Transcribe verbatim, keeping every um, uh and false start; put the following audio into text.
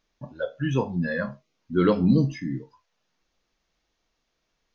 la plus ordinaire de leur monture.